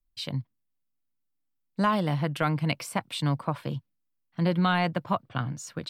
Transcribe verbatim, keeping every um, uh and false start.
Lila had drunk an exceptional coffee and admired the pot plants which